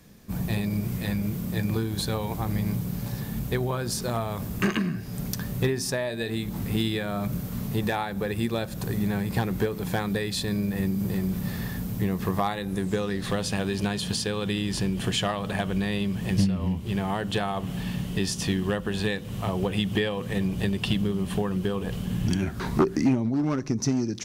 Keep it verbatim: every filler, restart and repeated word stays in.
and and and lose. So I mean, it was uh, it is sad that he he uh, he died, but he left. You know, he kind of built the foundation and and you know provided the ability for us to have these nice facilities and for Charlotte to have a name. And so you know, our job is to represent uh, what he built and and to keep moving forward and build it. Yeah, but, you know, we want to continue to